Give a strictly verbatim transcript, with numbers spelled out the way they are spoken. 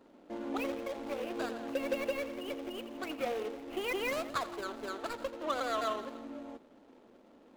Wednesday, the T V Free Days, here at the Jurassic World.